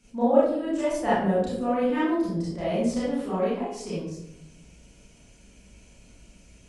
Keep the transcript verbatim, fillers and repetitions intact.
Why would you address that note to Florrie Hamilton today instead of Florrie Hastings?